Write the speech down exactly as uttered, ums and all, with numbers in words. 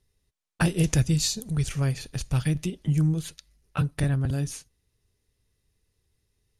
I ate a dish with rice, spaghetti, hummus and caramelized